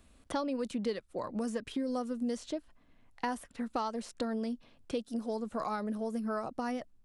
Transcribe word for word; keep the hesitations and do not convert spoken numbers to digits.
"Tell me what you did it for. Was it pure love of mischief?" asked her father sternly, taking hold of her arm and holding her up by it.